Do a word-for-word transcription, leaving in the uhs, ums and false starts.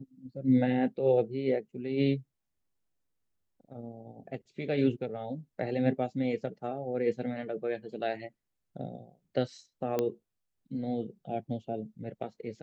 Sir मैं तो अभी एक्चुअली एच पी का यूज़ कर रहा हूँ। पहले मेरे पास में एसर था और एसर मैंने लगभग ऐसे चलाया है अ, दस साल, नौ आठ नौ साल मेरे पास एसर